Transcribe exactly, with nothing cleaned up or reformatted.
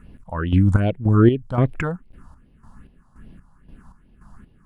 Are you that worried, Doctor?